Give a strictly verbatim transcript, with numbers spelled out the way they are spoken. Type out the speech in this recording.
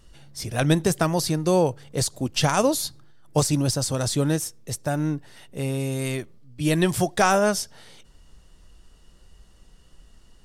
Si realmente estamos siendo escuchados o si nuestras oraciones están eh, bien enfocadas